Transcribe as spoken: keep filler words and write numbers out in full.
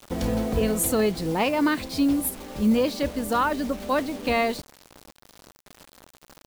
Eu sou Edileia Martins e neste episódio do podcast